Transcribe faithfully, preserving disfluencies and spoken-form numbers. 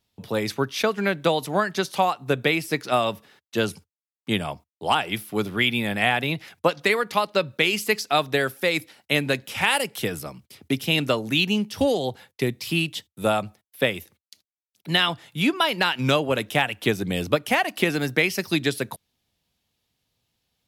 place where children and adults weren't just taught the basics of just, you know, life with reading and adding, but they were taught the basics of their faith, and the catechism became the leading tool to teach the faith. Now, you might not know what a catechism is, but catechism is basically just a